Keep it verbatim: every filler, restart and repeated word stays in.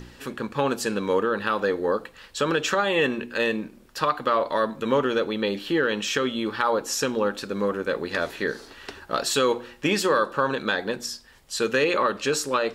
different components in the motor and how they work. So I'm going to try and, and talk about our, the motor that we made here and show you how it's similar to the motor that we have here. Uh, so these are our permanent magnets. So they are just like